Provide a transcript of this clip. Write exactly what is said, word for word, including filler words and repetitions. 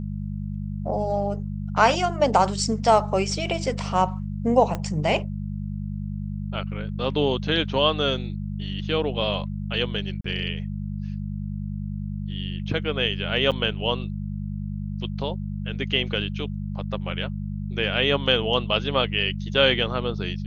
어, 아이언맨 나도 진짜 거의 시리즈 다 본 것 같은데? 아, 그래. 나도 제일 좋아하는 이 히어로가 아이언맨인데, 이 최근에 이제 아이언맨 일부터 엔드게임까지 쭉 봤단 말이야. 근데 아이언맨 일 마지막에 기자회견 하면서 이제